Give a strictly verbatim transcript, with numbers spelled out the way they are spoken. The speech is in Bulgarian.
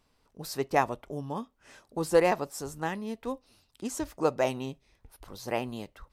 осветяват ума, озаряват съзнанието и са вглъбени в прозрението.